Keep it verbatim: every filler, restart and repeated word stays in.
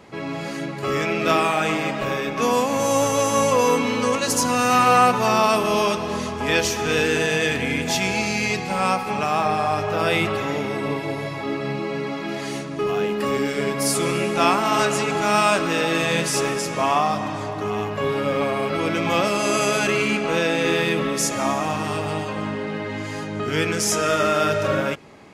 Când ai pe Domnul Sabaot, ești fericit, aflat ai tu. Mai cât sunt azi care se zbat ca părul mării pe uscat, însă trăi